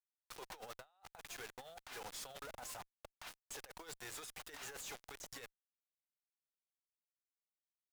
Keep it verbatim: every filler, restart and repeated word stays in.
Notre corona, actuellement, il ressemble à ça. C'est à cause des hospitalisations quotidiennes